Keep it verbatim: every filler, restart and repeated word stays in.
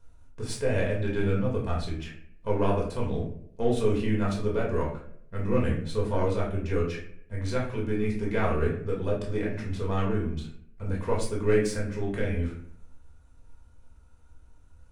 The stair ended in another passage, or rather tunnel, also hewn out of the bedrock, and running, so far as I could judge, exactly beneath the gallery that led to the entrance of our rooms, and across the great central cave.